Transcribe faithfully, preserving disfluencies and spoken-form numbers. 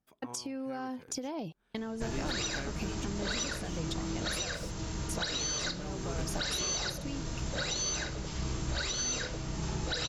to uh, today, and I was like, oh, okay, I'm going to do Sunday check-in. So I'll go to Sunday last week.